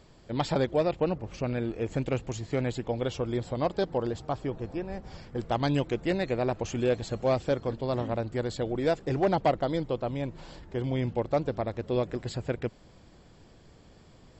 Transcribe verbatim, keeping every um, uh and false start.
Más adecuadas, bueno, pues son el, el Centro de Exposiciones y Congresos Lienzo Norte, por el espacio que tiene, el tamaño que tiene, que da la posibilidad de que se pueda hacer con todas las garantías de seguridad, el buen aparcamiento también, que es muy importante para que todo aquel que se acerque